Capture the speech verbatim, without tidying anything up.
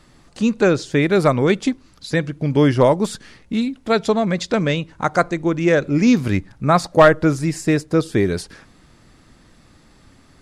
quintas-feiras à noite, sempre com dois jogos, e tradicionalmente também a categoria livre nas quartas e sextas-feiras.